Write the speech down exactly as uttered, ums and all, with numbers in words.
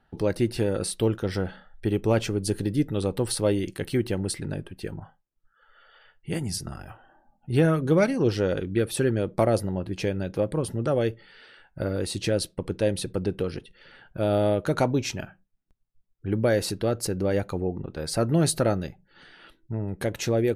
платить столько же, переплачивать за кредит, но зато в своей. Какие у тебя мысли на эту тему? Я не знаю. Я говорил уже, я все время по-разному отвечаю на этот вопрос. Ну давай э, сейчас попытаемся подытожить. Э, как обычно, любая ситуация двояко вогнутая. С одной стороны, как человек